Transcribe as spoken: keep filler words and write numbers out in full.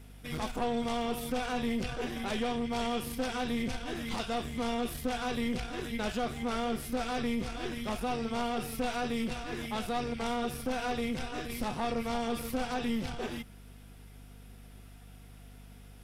مقام است علی، ایام است علی، هدف است علی، نجف است علی، غزل است علی، ازل است علی، سحر است علی.